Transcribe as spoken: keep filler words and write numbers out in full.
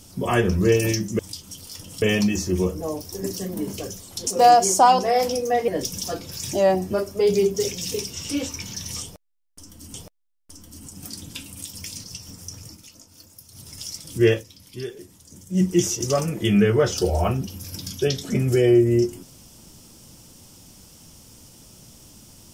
What item? Where ban this report? No, Philippine research. The South. Many, many, but yeah, but maybe the, the, this. Where it is one in the restaurant. They bring very.